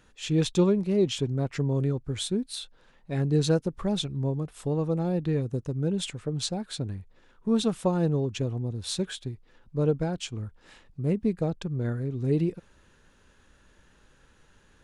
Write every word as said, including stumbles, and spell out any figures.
She is still engaged in matrimonial pursuits, and is at the present moment full of an idea that the minister from Saxony, who is a fine old gentleman of sixty, but a bachelor, may be got to marry Lady